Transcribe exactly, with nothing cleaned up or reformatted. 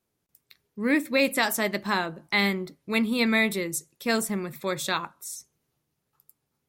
Ruth waits outside the pub and, when he emerges, kills him with four shots.